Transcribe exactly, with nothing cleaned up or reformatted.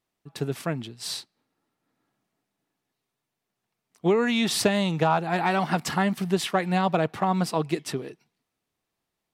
to the fringes? Where are you saying, God, I, I don't have time for this right now, but I promise I'll get to it?